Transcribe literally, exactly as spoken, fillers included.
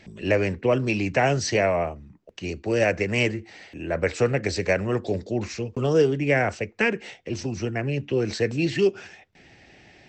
la eventual militancia que pueda tener la persona que se ganó el concurso no debería afectar el funcionamiento del servicio.